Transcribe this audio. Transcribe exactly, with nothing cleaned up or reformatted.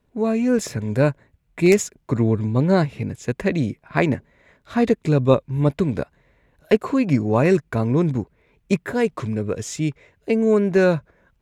ꯋꯥꯌꯦꯜꯁꯪꯗ ꯀꯦꯁ ꯀꯔꯣꯔ ꯃꯉꯥ ꯍꯦꯟꯅ ꯆꯠꯊꯔꯤ ꯍꯥꯏꯅ ꯍꯥꯏꯔꯛꯂꯕ ꯃꯇꯨꯡꯗ ꯑꯩꯈꯣꯏꯒꯤ ꯋꯥꯌꯦꯜ ꯀꯥꯡꯂꯣꯟꯕꯨ ꯏꯀꯥꯏ ꯈꯨꯝꯅꯕ ꯑꯁꯤ ꯑꯩꯉꯣꯟꯗ